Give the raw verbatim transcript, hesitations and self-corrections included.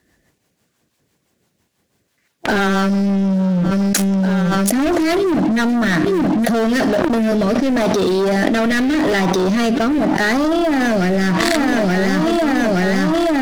Ờ, sáu tháng một năm mà thường á, mỗi khi mà chị đầu năm á là chị hay có một cái gọi là gọi là gọi là